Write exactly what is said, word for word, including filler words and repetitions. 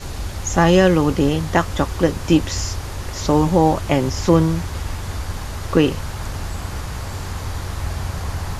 Sayur Lodeh, Dark Chocolate Dips Soto and Soon Kuih.